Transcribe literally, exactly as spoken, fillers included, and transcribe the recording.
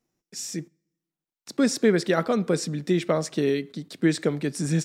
c'est, c'est pas si pire parce qu'il y a encore une possibilité, je pense, que, qui, qui puisse, comme que tu disais,